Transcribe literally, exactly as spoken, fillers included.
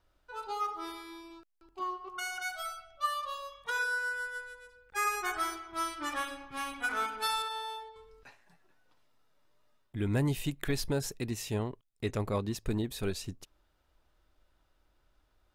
Le magnifique Christmas Edition est encore disponible sur le site